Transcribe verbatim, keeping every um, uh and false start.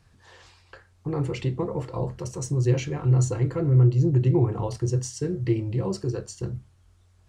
Und dann versteht man oft auch, dass das nur sehr schwer anders sein kann, wenn man diesen Bedingungen ausgesetzt sind, denen die ausgesetzt sind.